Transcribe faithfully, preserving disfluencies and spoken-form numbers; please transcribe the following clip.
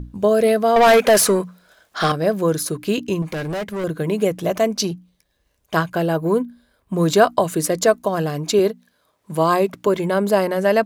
बरें वा वायट आसूं, हांवें वर्सुकी इंटरनॅट वर्गणी घेतल्या तांची, ताका लागून म्हज्या ऑफिसाच्या कॉलांचेर वायट परिणाम जायना जाल्यार पुरो.